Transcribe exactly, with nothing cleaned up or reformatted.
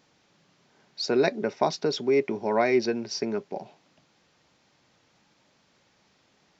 select the fastest way to Horizon Singapore